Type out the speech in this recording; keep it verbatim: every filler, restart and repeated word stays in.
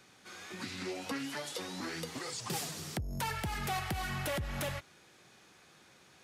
We all break faster rain. Let's go.